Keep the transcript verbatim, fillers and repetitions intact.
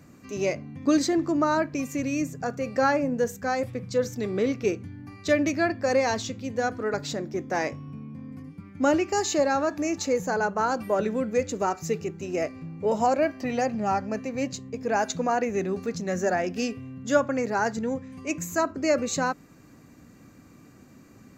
ਹੈ। Gulshan Kumar, T series ਅਤੇ ਗਾਏ ਇਨ ਦ ਸਕਾਈ ਪਿਕਚਰਸ ਨੇ ਮਿਲ ਕੇ ਚੰਡੀਗੜ੍ਹ करे आशिकी ਦਾ ਪ੍ਰੋਡਕਸ਼ਨ ਕੀਤਾ ਹੈ। ਮਲਿਕਾ ਸ਼ੇਰਾਵਤ ਨੇ छे ਸਾਲਾਂ ਬਾਅਦ ਬਾਲੀਵੁੱਡ ਵਿੱਚ ਵਾਪਸੀ ਕੀਤੀ ਹੈ। ਉਹ ਹੌਰਰ ਥ੍ਰਿਲਰ ਨਾਗਮਤੀ ਵਿੱਚ ਇੱਕ ਰਾਜਕੁਮਾਰੀ ਦੇ ਰੂਪ ਵਿੱਚ ਨਜ਼ਰ ਆਏਗੀ ਜੋ ਆਪਣੇ ਰਾਜ ਨੂੰ ਇੱਕ ਸੱਪ ਦੇ ਅਭਿਸ਼ਾਪ